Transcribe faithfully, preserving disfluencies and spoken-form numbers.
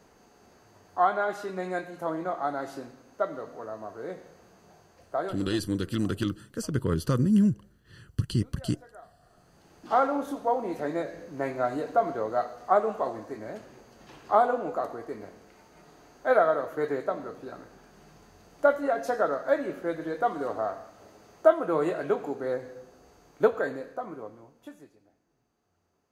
အာဏာရှင်နိုင်ငံတည်ထောင်ရင်တော့အာဏာရှင်တပ်မတော်ပေါ်လာမှာပဲဒါကြောင့် muda isso, muda aquilo, muda aquilo. Quer saber qual é o resultado? Nenhum. Por quê? Porque အားလုံးစုပေါင်းနေထိုင်တဲ့နိုင်ငံရဲ့တပ်မတော်ကအားလုံးပါဝင်တဲ့နဲ့အားလုံးကိုကာကွယ်တဲ့နဲ့အဲ့ဒါကတော့ Federal တပ်မတော်ဖြစ်ရမယ်တတိယအချက်ကတော့အဲ့ဒီ Federal တပ်မတော်ဟာတပ်မတော်ရဲ့အလုပ်ကိုပဲလုပ်ကင်တဲ့တပ်မတော်မျိုးဖြစ်စေချင်